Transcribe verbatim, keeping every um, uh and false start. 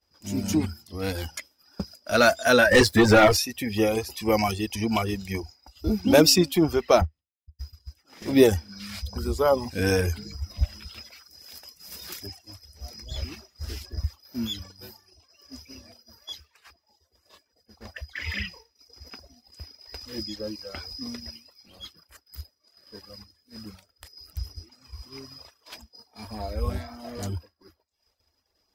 Mmh, ouais. À la, à la S deux A, si tu viens, tu vas manger, toujours manger bio. Mmh. Même si tu ne veux pas. Ou bien? C'est ça, non? Euh. Mmh. Ah, ouais.